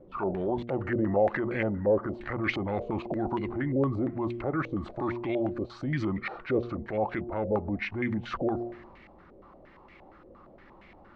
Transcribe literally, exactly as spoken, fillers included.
goals of Kenny Malkin and Marcus Pettersson also scored for the Penguins. It was Pettersson's first goal of the season. Justin Falk and Pavel Buchnevich scored